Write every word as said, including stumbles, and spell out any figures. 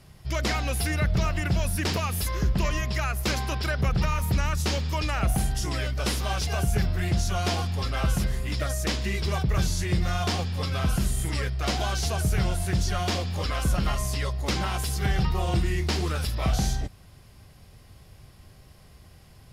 Lagano svira klavir, vozi pas, to je gas, sve što treba da znaš oko nas. Čujem da svašta se priča oko nas i da se digla prašina oko nas. Sujeta vaša se osjeća oko nas, a nas i oko nas sve boli kurac baš.